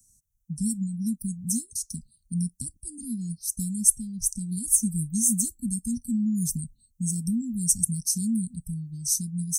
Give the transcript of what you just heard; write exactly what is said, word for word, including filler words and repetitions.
Бедной глупой девочке она так понравилась, что она стала вставлять его везде, куда только можно, не задумываясь о значении этого волшебного